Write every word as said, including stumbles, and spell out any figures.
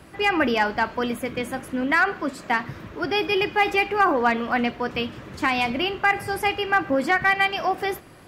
રૂપિયા મળી આવતા પોલીસે તે શખ્સનું નામ પૂછતા ઉદય દિલીપભાઈ જેઠવા હોવાનું અને પોતે છાયા ગ્રીન પાર્ક સોસાયટીમાં ભોજાકાનાની ઓફિસ